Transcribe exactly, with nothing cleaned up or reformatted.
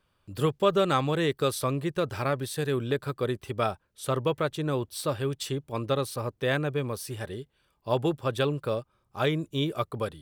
ଧ୍ରୁପଦ ନାମରେ ଏକ ସଙ୍ଗୀତ ଧାରା ବିଷୟରେ ଉଲ୍ଲେଖ କରିଥିବା ସର୍ବପ୍ରାଚୀନ ଉତ୍ସ ହେଉଛି ପନ୍ଦର ଶହ ତେୟାନବେ ମସିହାରେ ଅବୁ ଫଜଲ୍‌ଙ୍କ 'ଆଇନ୍-ଇ-ଅକ୍‌ବରୀ' ।